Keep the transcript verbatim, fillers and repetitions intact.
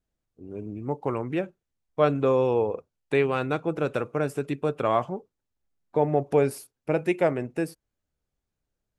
en el mismo Colombia, cuando te van a contratar para este tipo de trabajo, como pues prácticamente